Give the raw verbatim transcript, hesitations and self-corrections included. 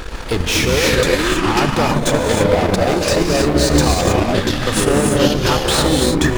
In short, our doctor in about eight years' time performed an absolute